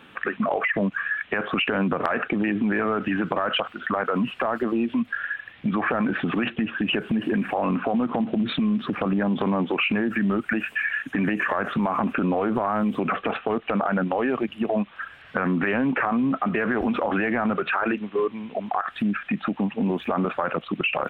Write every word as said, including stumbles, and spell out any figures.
wirtschaftlichen Aufschwung herzustellen bereit gewesen wäre. Diese Bereitschaft ist leider nicht da gewesen. Insofern ist es richtig, sich jetzt nicht in faulen Formelkompromissen zu verlieren, sondern so schnell wie möglich den Weg freizumachen für Neuwahlen, sodass das Volk dann eine neue Regierung ähm, wählen kann, an der wir uns auch sehr gerne beteiligen würden, um aktiv die Zukunft unseres Landes weiter zu gestalten.